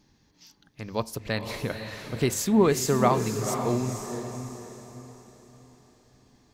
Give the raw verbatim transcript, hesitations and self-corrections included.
And what's the plan here? Okay, Suho is surrounding his own